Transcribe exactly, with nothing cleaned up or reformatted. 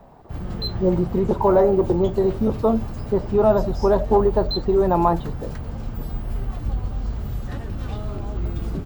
El Distrito Escolar Independiente de Houston gestiona las escuelas públicas que sirven a Manchester.